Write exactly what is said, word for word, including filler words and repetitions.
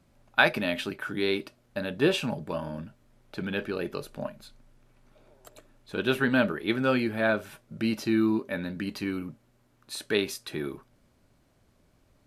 I can actually create an additional bone to manipulate those points. So just remember, even though you have B two and then B two space two,